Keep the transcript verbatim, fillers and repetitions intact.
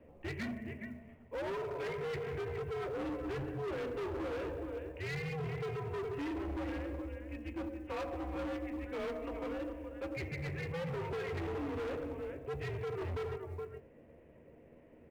किसी किसी का नंबर ही नंबर है, तो जिसका नंबर